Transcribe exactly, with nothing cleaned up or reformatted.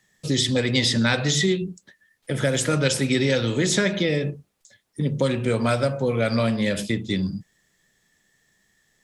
στη σημερινή συνάντηση, ευχαριστώντας την κυρία Δουβίτσα και την υπόλοιπη ομάδα που οργανώνει αυτή την